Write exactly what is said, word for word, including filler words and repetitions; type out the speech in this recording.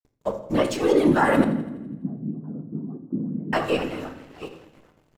of nature and environment. Again.